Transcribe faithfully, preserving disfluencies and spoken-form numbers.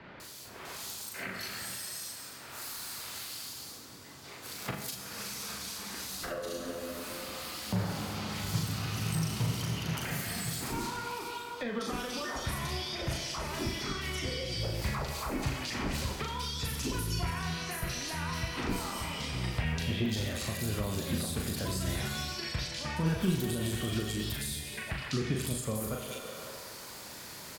Everybody work. J'ai déjà ce genre de vie dans ce établissement. On a tous besoin d'une chose de plus. Le plus de confort, le